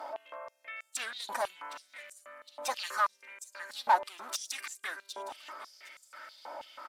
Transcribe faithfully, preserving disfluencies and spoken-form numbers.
Chịu liền khẩn, chắc là không, chắc là khi bảo kiểm chi chắc được.